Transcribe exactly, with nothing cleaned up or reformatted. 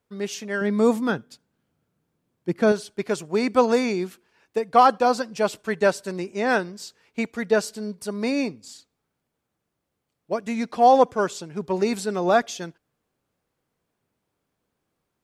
missionary movement. Because, because we believe that God doesn't just predestine the ends, He predestines the means. What do you call a person who believes in election